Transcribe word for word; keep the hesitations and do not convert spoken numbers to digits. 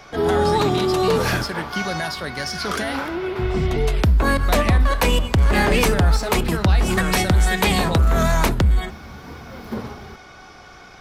Powers that you need to be considered keyboard master, I guess it's okay. But and, and if there are seven pure lights, there are seven sleeping people.